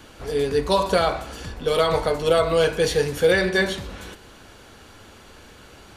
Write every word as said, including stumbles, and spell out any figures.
Eh, de costa logramos capturar nueve especies diferentes.